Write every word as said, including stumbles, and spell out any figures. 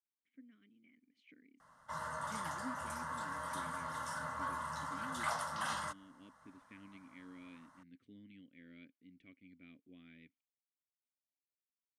for non-unanimous juries. Uh, up to the founding era and the colonial era in talking about why